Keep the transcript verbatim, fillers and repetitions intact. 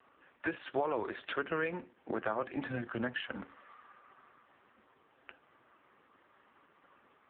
This swallow is twittering without internet connection.